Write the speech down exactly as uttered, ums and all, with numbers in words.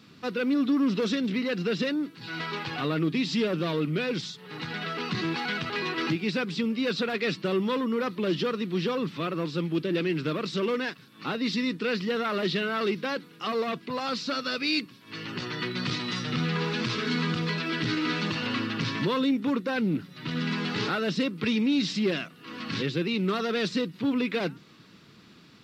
quatre mil duros, dos-cents bitllets de cent a la notícia del mes. I qui sap si un dia serà aquesta, el molt honorable Jordi Pujol, far dels embotellaments de Barcelona, ha decidit traslladar la Generalitat a la plaça de Vic. Molt important, ha de ser primícia, és a dir, no ha d'haver estat publicat.